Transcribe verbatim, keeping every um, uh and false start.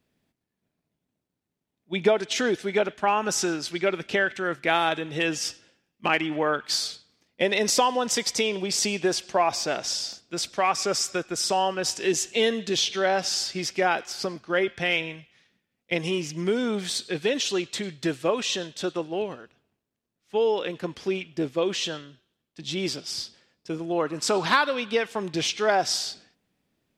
We go to truth, we go to promises, we go to the character of God and his mighty works. And in Psalm one sixteen, we see this process, this process that the psalmist is in distress. He's got some great pain, and he moves eventually to devotion to the Lord, full and complete devotion to Jesus, to the Lord. And so how do we get from distress